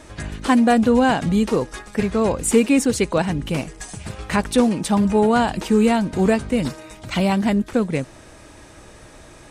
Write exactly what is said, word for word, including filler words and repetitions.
한반도와 미국 그리고 세계 소식과 함께 각종 정보와 교양, 오락 등 다양한 프로그램